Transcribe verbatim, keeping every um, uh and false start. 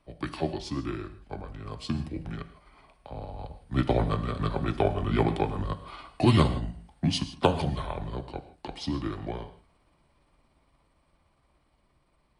ไปเข้ากับเสื้อแดงประมาณนี้นะครับซึ่งผมเนี่ยในตอนนั้นเนี่ยนะครับในตอนนั้นย้อนตอนนั้นนะก็ยังรู้สึกตั้งคำถามนะครับกับกับเสื้อแดงว่า